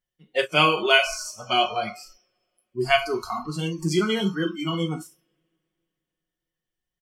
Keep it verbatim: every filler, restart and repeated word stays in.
it felt less about like we have to accomplish anything because you don't even really, you don't even